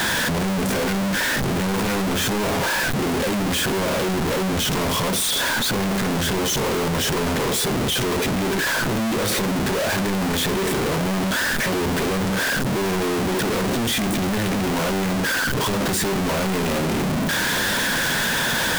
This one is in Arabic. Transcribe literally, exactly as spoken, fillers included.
مثلا إنه مشروع أي مشروع أي أي مشروع خاص، سواء كان مشروع صغير مشروع متوسط مشروع كبير، ودي أصلا بتبقى أحد المشاريع في العموم. حلو الكلام، بتبقى بتمشي في نهج معين وخط سير معين يعني.